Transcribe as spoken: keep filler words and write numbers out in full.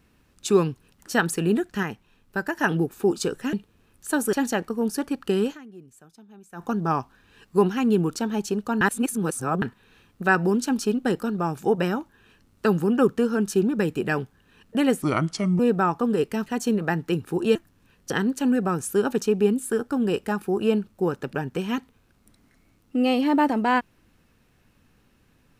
chuồng, trạm xử lý nước thải và các hạng mục phụ trợ khác. Sau dự trang trại có công suất thiết kế hai nghìn sáu trăm hai mươi sáu con bò, gồm hai nghìn một trăm hai mươi chín con và bốn trăm chín mươi bảy con bò vỗ béo, tổng vốn đầu tư hơn chín mươi bảy tỷ đồng. Đây là dự án chăn nuôi bò công nghệ cao trên địa bàn tỉnh Phú Yên. Dự án chăn nuôi bò sữa và chế biến sữa công nghệ cao Phú Yên của tập đoàn tê hát. Ngày hai mươi ba tháng ba,